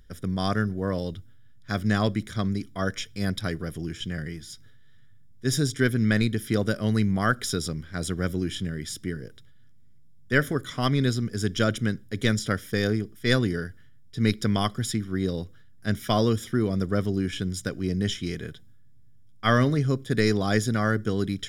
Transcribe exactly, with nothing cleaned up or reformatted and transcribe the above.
of the modern world have now become the arch anti-revolutionaries. This has driven many to feel that only Marxism has a revolutionary spirit. Therefore, communism is a judgment against our fail- failure to make democracy real and follow through on the revolutions that we initiated. Our only hope today lies in our ability to